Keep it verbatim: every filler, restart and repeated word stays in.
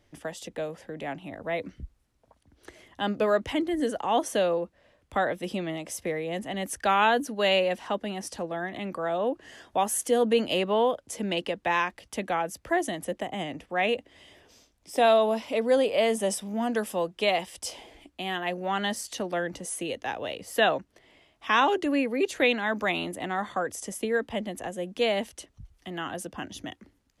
for us to go through down here, right? Um, but repentance is also part of the human experience, and it's God's way of helping us to learn and grow while still being able to make it back to God's presence at the end, right? So it really is this wonderful gift, and I want us to learn to see it that way. So how do we retrain our brains and our hearts to see repentance as a gift and not as a punishment?